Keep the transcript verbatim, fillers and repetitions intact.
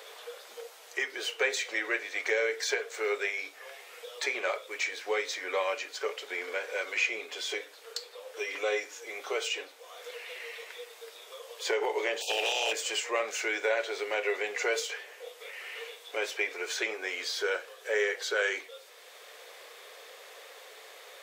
It was basically ready to go except for the T-nut, which is way too large. It's got to be uh, machined to suit the lathe in question. So what we're going to do is just run through that as a matter of interest. Most people have seen these uh, A X A